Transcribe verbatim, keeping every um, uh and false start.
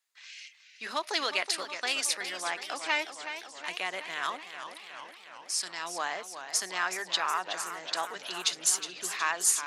You hopefully will get to a place where you're like, okay, I get it now. So now what? So now your job as an adult with agency who has